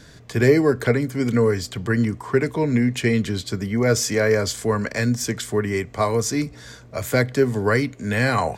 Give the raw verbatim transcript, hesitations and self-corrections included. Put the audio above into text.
Today, we're cutting through the noise to bring you critical new changes to the U S C I S Form N six forty-eight policy, effective right now.